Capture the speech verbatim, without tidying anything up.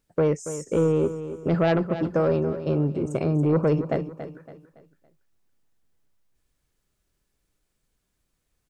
pues eh, mejorar un poquito en, en, en dibujo digital.